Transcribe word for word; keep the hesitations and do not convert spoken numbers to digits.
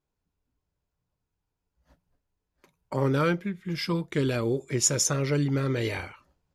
On a un peu plus chaud que là-haut et ça sent joliment meilleur.